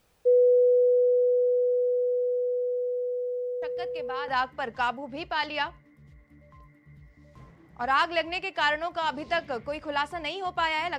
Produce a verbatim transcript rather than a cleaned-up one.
मशक्कत के बाद आग पर काबू भी पा लिया और आग लगने के कारणों का अभी तक कोई खुलासा नहीं हो पाया है।